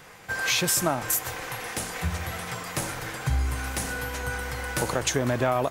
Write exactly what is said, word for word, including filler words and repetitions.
šestnáct. Pokračujeme dál.